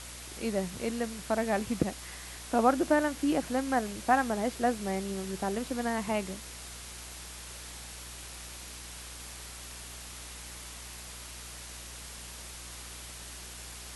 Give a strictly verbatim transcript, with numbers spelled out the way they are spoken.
ايه ده؟ ايه اللي بنتفرج عليه ده؟ فبرضه فعلا في افلام مل... فعلا ملهاش لازمه، يعني ما بنتعلمش منها حاجه.